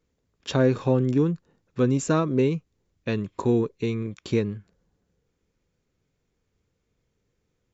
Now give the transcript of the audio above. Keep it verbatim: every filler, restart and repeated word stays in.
Chai Hon Yoong Vanessa Mae and Koh Eng Kian